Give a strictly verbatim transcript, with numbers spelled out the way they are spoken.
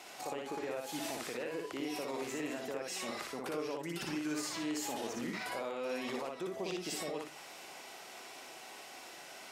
travail coopératif entre élèves et favoriser les interactions. Donc là aujourd'hui tous les dossiers sont revenus. Euh, il y aura deux projets qui seront retenus.